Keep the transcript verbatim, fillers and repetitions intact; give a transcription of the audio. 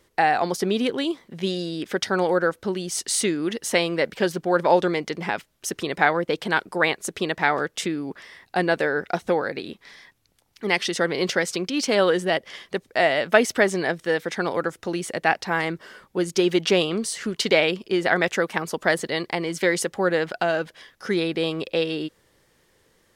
Uh, almost immediately, the Fraternal Order of Police sued, saying that because the Board of Aldermen didn't have subpoena power, they cannot grant subpoena power to another authority. And actually sort of an interesting detail is that the uh, vice president of the Fraternal Order of Police at that time was David James, who today is our Metro Council president and is very supportive of creating a